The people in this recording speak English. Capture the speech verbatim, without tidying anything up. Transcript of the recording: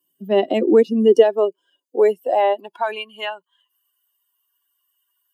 the Outwitting the Devil with uh, Napoleon Hill.